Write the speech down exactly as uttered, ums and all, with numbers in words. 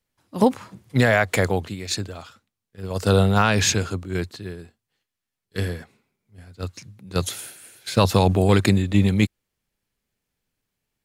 Rob? Ja, ja, kijk ook die eerste dag. Wat er daarna is uh, gebeurd, uh, uh, ja, dat, dat zat wel behoorlijk in de dynamiek.